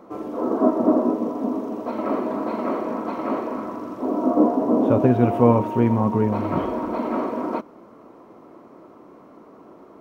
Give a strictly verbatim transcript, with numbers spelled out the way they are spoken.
So I think it's going to throw off three more green ones.